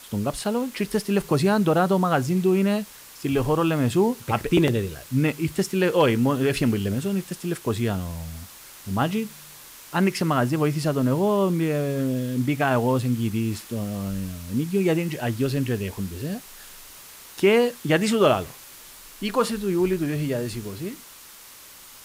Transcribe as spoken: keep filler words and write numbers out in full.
στον Κάψαλο και ήρθε στη Λευκοσία, τώρα το μαγαζί του είναι στη Λεωφόρο Λεμεσού. Επεκτείνεται δηλαδή. Ναι, ήρθε στη Λευκοσία, όχι, έφυγε από τη Λεμεσό, ήρθε στη Λευκοσία ο Μάτζιτ. Άνοιξε μαγαζί, βοήθησα τον εγώ, μπήκα εγώ ως εγγυητής στο Νίκιο, γιατί αγιώς δεν τρέχονται. Και γιατί σου το λάλλω. είκοσι του Ιούλη του δύο χιλιάδες είκοσι